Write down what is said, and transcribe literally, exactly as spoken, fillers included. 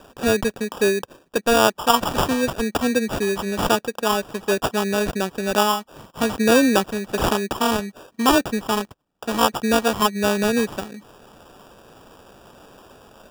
purgative food, but there are processes and tendencies in the psychic life of which one knows nothing at all, has known nothing for some time, might in fact perhaps never have known anything.